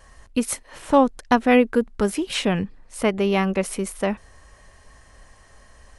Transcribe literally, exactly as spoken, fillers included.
"It's thought a very good position," said the younger sister.